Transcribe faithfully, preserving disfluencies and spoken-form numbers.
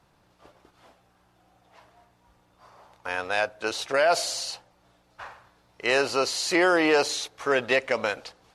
And that distress is a serious predicament.